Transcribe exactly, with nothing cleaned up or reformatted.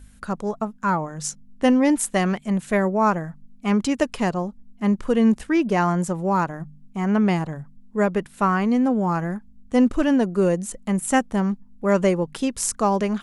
couple of hours. Then rinse them in fair water. Empty the kettle and put in three gallons of water and the madder. Rub it fine in the water, then put in the goods and set them where they will keep scalding